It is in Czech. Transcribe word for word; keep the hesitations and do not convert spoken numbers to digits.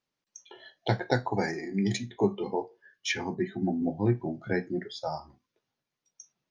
Tak takové je měřítko toho, čeho bychom mohli konkrétně dosáhnout.